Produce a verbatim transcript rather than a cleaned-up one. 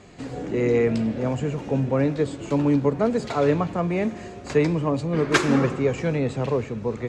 Eh, digamos, esos componentes son muy importantes. Además también seguimos avanzando en lo que es en investigación y desarrollo, porque